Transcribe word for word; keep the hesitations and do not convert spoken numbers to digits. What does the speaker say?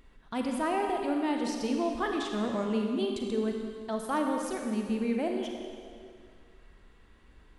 I desire that your majesty will punish her or leave me to do it, else I will certainly be revenged.